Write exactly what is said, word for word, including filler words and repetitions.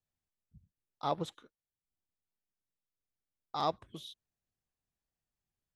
आप उस आप उस